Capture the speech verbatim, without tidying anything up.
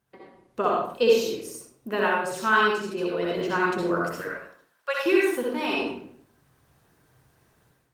both issues that I was trying to deal with and trying to work through. But here's the thing.